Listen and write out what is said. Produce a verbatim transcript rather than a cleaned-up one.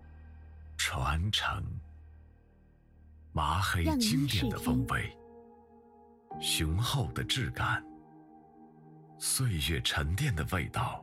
传承麻黑经典的风味，雄厚的质感，岁月沉淀的味道，